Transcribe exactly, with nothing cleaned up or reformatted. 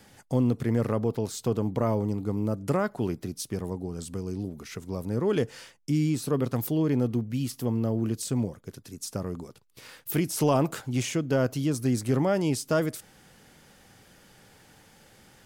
Он, например, работал с Тоддом Браунингом над «Дракулой» тридцать первого года с Беллой Лугоши в главной роли и с Робертом Флори над «Убийством на улице Морг», это тридцать второй год. Фриц Ланг еще до отъезда из Германии ставит